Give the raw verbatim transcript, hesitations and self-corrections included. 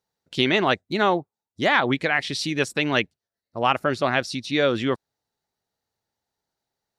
came in like, you know, yeah, we could actually see this thing. Like a lot of firms don't have C T Os. You